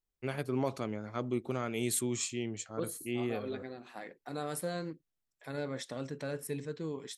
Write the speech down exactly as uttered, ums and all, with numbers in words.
من ناحية المطعم يعني حابه يكون عن ايه؟ سوشي مش عارف بص ايه هقول لك آه، انا على حاجه. انا مثلا انا لما اشتغلت الثلاث سنين اللي فاتوا